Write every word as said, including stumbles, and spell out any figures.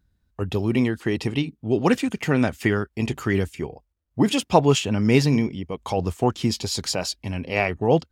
are diluting your creativity? Well, what if you could turn that fear into creative fuel? We've just published an amazing new ebook called The Four Keys to Success in an A I World.